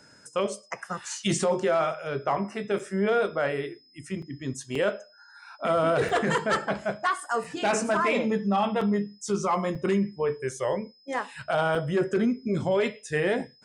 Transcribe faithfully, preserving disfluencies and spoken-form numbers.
hast. Quatsch. Ich sage ja äh, danke dafür, weil ich finde, ich bin es wert. das auf jeden dass Fall. Dass wir den miteinander mit zusammen trinken, wollte ich sagen. Ja. Äh, wir trinken heute